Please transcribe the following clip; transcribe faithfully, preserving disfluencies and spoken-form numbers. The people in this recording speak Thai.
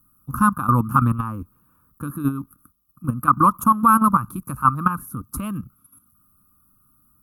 ข้ามกับอารมณ์ทำยังไงก็คือเหมือนกับลดช่องว่างระหว่างคิดกับทำให้มากที่สุดเช่น